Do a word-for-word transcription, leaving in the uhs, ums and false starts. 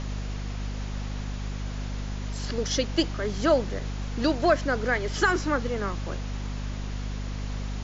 Слушай ты, козел, блядь. Любовь на грани. Сам смотри нахуй.